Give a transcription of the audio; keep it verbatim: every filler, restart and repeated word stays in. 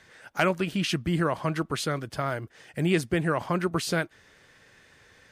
I don't think he should be here one hundred percent of the time. And he has been here one hundred percent.